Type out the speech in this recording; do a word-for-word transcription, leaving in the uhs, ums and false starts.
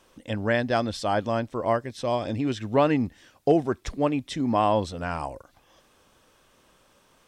and ran down the sideline for Arkansas, and he was running over twenty-two miles an hour.